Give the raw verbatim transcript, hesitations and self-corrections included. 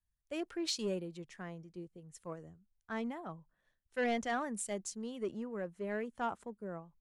They appreciated your trying to do things for them. I know, for Aunt Ellen said to me that you were a very thoughtful girl,